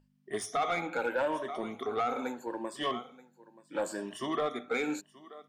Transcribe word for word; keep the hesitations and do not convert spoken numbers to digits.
estaba encargado de controlar la información, la censura de prensa